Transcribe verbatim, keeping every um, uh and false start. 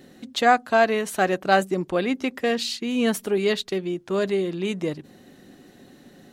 cea care s-a retras din politică și instruiește viitorii lideri.